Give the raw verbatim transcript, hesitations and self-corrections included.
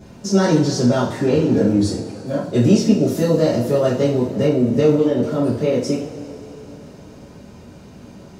It's not even just about creating the music. Yeah. If these people feel that and feel like they will, they will, they're willing to come and pay a ticket,